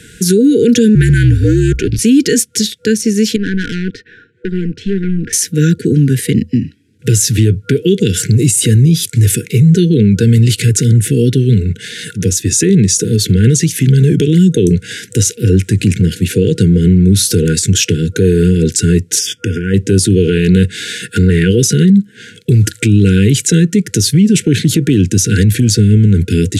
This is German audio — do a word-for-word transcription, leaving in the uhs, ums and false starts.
so unter Männern hört und sieht, ist, dass sie sich in einer Art Orientierungsvakuum befinden. Was wir beobachten, ist ja nicht eine Veränderung der Männlichkeitsanforderungen. Was wir sehen, ist aus meiner Sicht vielmehr eine Überlagerung. Das Alte gilt nach wie vor. Der Mann muss der leistungsstarke, allzeit bereite, souveräne Ernährer sein. Und gleichzeitig das widersprüchliche Bild des einfühlsamen, empathischen